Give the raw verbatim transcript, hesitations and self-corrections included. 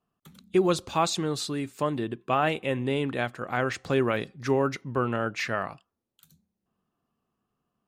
It was posthumously funded by and named after Irish playwright George Bernard Shaw.